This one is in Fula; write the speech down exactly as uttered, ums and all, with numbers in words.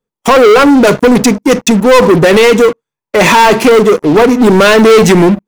hol lamba politique ƴettigogo danejo e haakejo waɗi ɗi mandeji mum